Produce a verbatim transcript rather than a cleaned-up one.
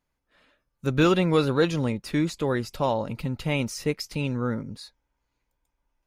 The building was originally two stories tall and contained sixteen rooms.